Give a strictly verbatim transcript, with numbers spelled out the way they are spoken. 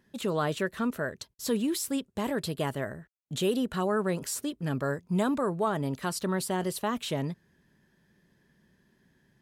Visualize your comfort so you sleep better together. J D Power ranks Sleep Number number one in customer satisfaction